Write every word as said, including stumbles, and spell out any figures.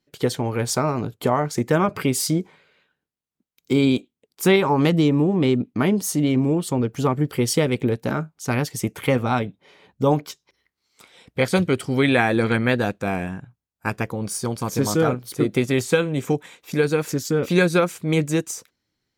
puis qu'est-ce qu'on ressent dans notre cœur. C'est tellement précis. Et, tu sais, on met des mots, mais même si les mots sont de plus en plus précis avec le temps, ça reste que c'est très vague. Donc, personne ne peut trouver la, le remède à ta, à ta condition de santé c'est mentale. Ça, tu es le seul, il faut philosophe, c'est ça. Philosophe, médite,